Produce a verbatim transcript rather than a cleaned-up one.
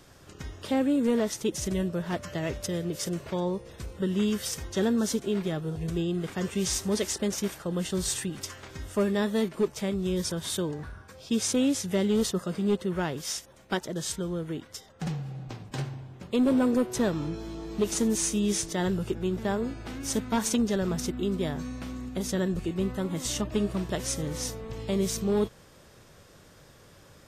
Carey Real Estate Senior Berhad Director Nixon Paul believes Jalan Masjid India will remain the country's most expensive commercial street for another good ten years or so. He says values will continue to rise, but at a slower rate. In the longer term, Nixon sees Jalan Bukit Bintang surpassing Jalan Masjid India, as Jalan Bukit Bintang has shopping complexes and is more